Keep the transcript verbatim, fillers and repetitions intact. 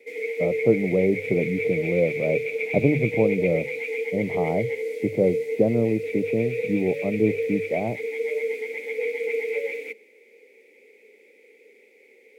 a certain wage so that you can live, right? I think it's important to aim high because generally speaking, you will undershoot that